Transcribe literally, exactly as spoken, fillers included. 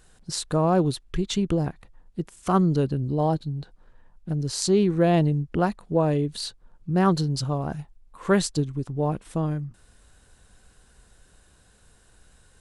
The sky was pitchy black, it thundered and lightened, and the sea ran in black waves, mountains high, crested with white foam.